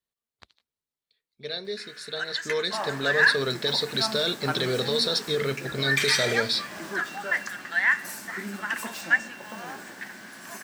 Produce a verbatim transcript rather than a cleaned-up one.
Grandes y extrañas flores temblaban sobre el terso cristal entre verdosas y repugnantes algas.